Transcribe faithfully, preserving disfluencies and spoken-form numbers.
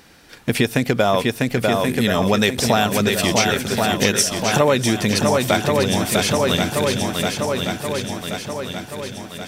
If you think about, if you think about, you, you know, when they plan for the future, it's how do I do things more effectively, more efficiently?